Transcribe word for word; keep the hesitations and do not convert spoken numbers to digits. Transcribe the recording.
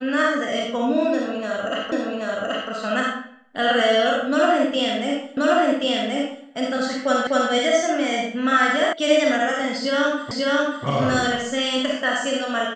el común denominador de las, denominador de las personas alrededor no los entienden, no los entienden. Entonces cuando, cuando ella se me desmaya, quiere llamar la atención, un adolescente está haciendo mal